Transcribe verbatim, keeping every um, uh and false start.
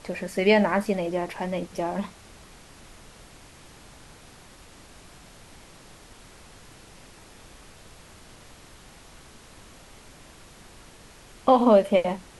就是随便拿起哪件穿哪件了。哦天，